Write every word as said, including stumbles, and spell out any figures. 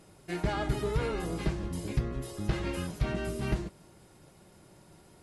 got the groove.